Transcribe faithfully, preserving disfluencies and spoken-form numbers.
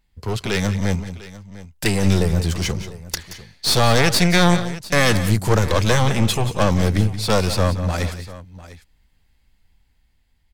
påske længere, men det er en længere diskussion. Så jeg tænker, at vi kunne da godt lave en intro om vi, så er det så mig.